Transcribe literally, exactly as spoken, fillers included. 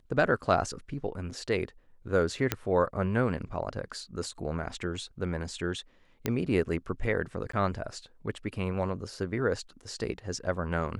The better class of people in the state, those heretofore unknown in politics, the schoolmasters, the ministers, immediately prepared for the contest, which became one of the severest the state has ever known.